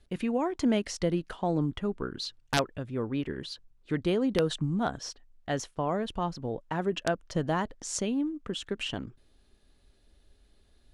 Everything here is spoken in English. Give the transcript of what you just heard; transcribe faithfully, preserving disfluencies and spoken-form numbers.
If you are to make steady column topers out of your readers, your daily dose must, as far as possible, average up to that same prescription.